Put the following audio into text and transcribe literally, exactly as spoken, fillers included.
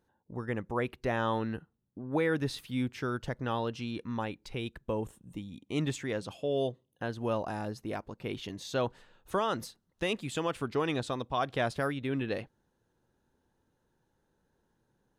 We're going to break down where this future technology might take both the industry as a whole as well as the applications. So, Franz, thank you so much for joining us on the podcast. How are you doing today?